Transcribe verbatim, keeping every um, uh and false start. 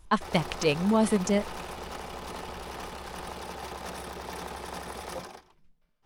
Affecting, wasn't it?